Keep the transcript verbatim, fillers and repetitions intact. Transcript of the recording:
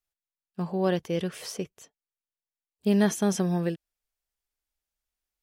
Och håret är rufsigt. Det är nästan som hon vill